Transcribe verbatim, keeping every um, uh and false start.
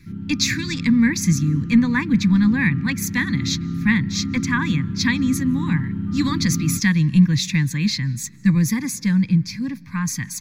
It truly immerses you in the language you want to learn, like Spanish, French, Italian, Chinese, and more. You won't just be studying English translations. The Rosetta Stone intuitive process